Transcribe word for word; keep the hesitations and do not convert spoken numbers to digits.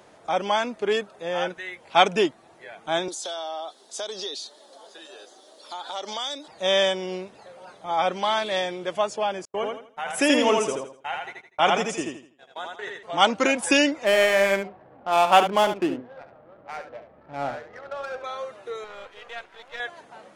Arman, Preet, and Hardik, Hardik. Yeah. and uh, Sarjesh. Uh, Arman and uh, Arman and the first one is called Singh also. Hardik, Hardik Singh. Manpreet Singh and uh, Harman Singh. Uh, you know about uh, Indian cricket?